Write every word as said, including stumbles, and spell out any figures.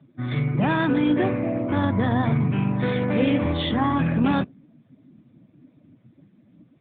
Дамы и господа, из шахмат